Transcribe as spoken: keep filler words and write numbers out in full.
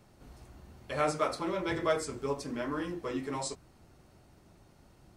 It has about twenty-one megabytes of built-in memory, but you can also